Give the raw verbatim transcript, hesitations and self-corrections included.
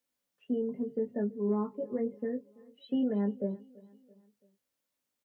Team consists of Rocket Racer, She-Man Fist.